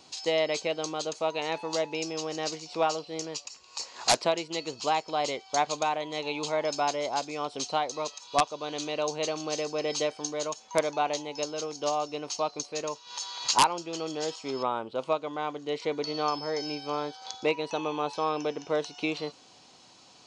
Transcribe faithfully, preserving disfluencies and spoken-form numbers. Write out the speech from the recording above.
Instead, I kill the motherfucking infrared beaming whenever she swallows semen. I tell these niggas blacklighted. Rap about a nigga, you heard about it. I be on some tightrope. Walk up in the middle, hit him with it with a different riddle. Heard about a nigga, little dog in a fucking fiddle. I don't do no nursery rhymes. I fuck around with this shit, but you know I'm hurting these vines. Making some of my song, but the persecution.